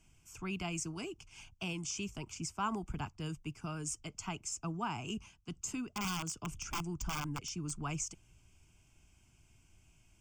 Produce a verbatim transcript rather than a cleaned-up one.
three days a week, and she thinks she's far more productive because it takes away the two hours of travel time that she was wasting.